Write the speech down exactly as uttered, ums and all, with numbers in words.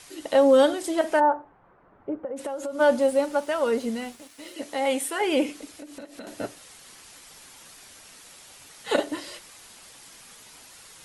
É um ano e você já tá, está está usando de exemplo até hoje, né? É isso aí.